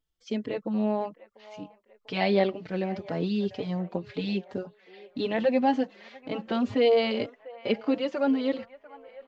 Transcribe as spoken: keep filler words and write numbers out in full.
siempre como sí, que haya algún problema en tu país, que haya un conflicto, y no es lo que pasa. Entonces, es curioso cuando yo les